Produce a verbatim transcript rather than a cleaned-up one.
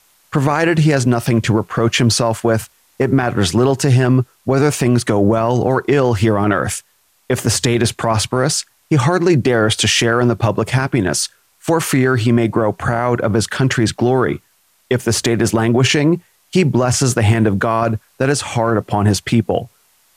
Provided he has nothing to reproach himself with, it matters little to him whether things go well or ill here on earth. If the state is prosperous, he hardly dares to share in the public happiness, for fear he may grow proud of his country's glory. If the state is languishing, he blesses the hand of God that is hard upon his people.